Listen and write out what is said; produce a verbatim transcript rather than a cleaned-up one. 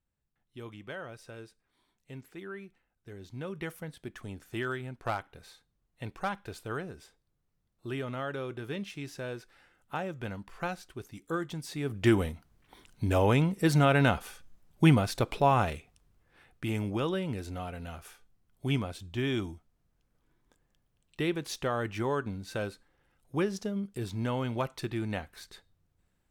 Yogi Berra says, in theory, there is no difference between theory and practice. In practice, there is. Leonardo da Vinci says, I have been impressed with the urgency of doing. Knowing is not enough. We must apply. Being willing is not enough. We must do. David Starr Jordan says, wisdom is knowing what to do next.